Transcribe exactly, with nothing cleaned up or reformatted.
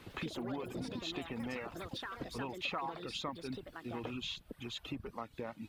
a piece of wood and stick in there, a little chalk or something. It'll just just keep it like that.